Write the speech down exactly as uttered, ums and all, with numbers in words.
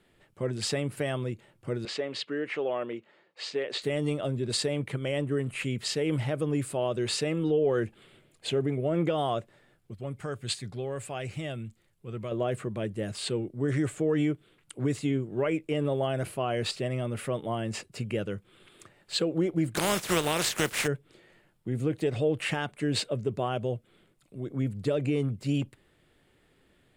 part of the same family, part of the same spiritual army, st- standing under the same commander-in-chief, same heavenly Father, same Lord, serving one God with one purpose, to glorify him, whether by life or by death. So we're here for you, with you, right in the line of fire, standing on the front lines together. So we, we've gone through a lot of scripture. We've looked at whole chapters of the Bible. We, we've dug in deep.